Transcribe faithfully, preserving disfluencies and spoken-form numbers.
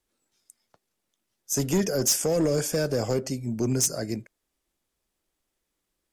Sie gilt als Vorläufer der heutigen Bundesagentur.